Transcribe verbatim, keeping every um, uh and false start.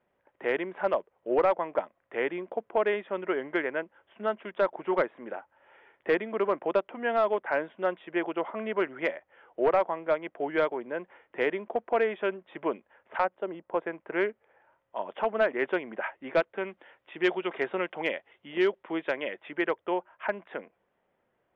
대림산업, 오라관광, 대림코퍼레이션으로 연결되는 순환출자 구조가 있습니다. 대림그룹은 보다 투명하고 단순한 지배구조 확립을 위해 오라관광이 보유하고 있는 대림코퍼레이션 지분 사 점 이 퍼센트를 어, 처분할 예정입니다. 이 같은 지배구조 개선을 통해 이해욱 부회장의 지배력도 한층